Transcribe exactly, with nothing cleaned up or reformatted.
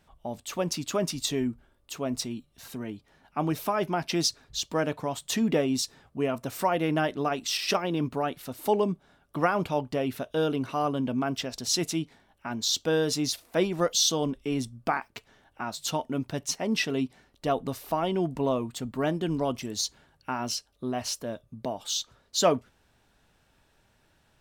of twenty twenty-two twenty-three. And with five matches spread across two days, we have the Friday night lights shining bright for Fulham, Groundhog Day for Erling Haaland and Manchester City, and Spurs' favourite son is back as Tottenham potentially dealt the final blow to Brendan Rodgers as Leicester boss. So,